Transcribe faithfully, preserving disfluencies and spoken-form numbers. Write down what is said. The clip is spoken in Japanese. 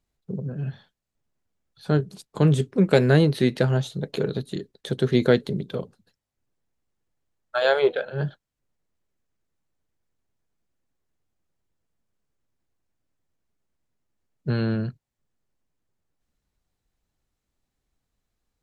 そうね。さっき、このじゅっぷんかん何について話したんだっけ、俺たち。ちょっと振り返ってみると。悩みみたいなね。うん。